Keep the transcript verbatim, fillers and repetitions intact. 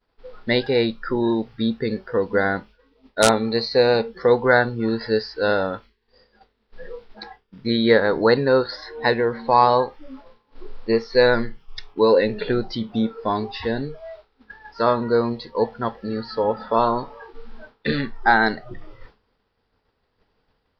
make a cool beeping program. Um, this uh, program uses uh, the uh, Windows header file. This um, will include the beep function. So I'm going to open up a new source file and